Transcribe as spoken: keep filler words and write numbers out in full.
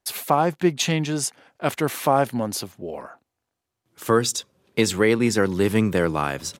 It's five big changes after five months of war. First, Israelis are living their lives